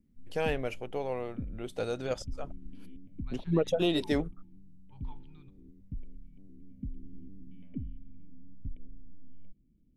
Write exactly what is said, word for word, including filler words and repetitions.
Et match retour dans le, le stade adverse, c'est ça? Du coup, le match aller, il était où?